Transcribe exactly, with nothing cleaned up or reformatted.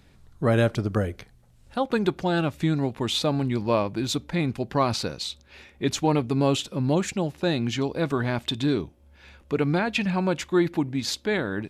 Right after the break. Helping to plan a funeral for someone you love is a painful process. It's one of the most emotional things you'll ever have to do. But imagine how much grief would be spared